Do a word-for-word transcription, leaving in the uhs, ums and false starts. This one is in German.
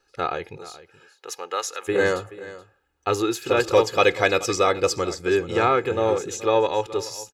Ereignis. Dass man das erwähnt. Ja, ja. Also ist vielleicht auch gerade keiner zu sagen, dass man das will. Ne? Ja, genau. Ich glaube auch, dass